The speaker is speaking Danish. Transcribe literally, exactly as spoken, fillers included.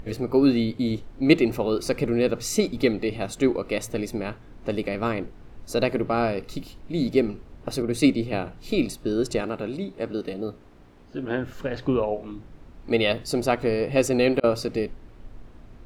Hvis man går ud i, i midtinfrarød, så kan du netop se igennem det her støv og gas, der ligesom er, der ligger i vejen. Så der kan du bare kigge lige igennem, og så kan du se de her helt spæde stjerner, der lige er blevet dannet. Simpelthen frisk ud af ovnen. Men ja, som sagt, Hasse nævnte også, at det,